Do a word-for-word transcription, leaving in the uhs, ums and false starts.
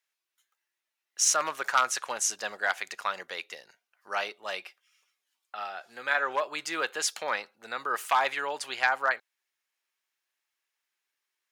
some of the consequences of demographic decline are baked in, right? Like, uh, no matter what we do at this point, the number of five-year-olds we have right